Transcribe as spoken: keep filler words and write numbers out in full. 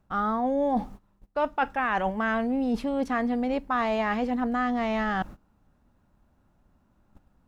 เอาก็ประกาศออกมามันไม่มีชื่อฉันฉันไม่ได้ไปอ่ะให้ฉันทำหน้าไงอ่ะ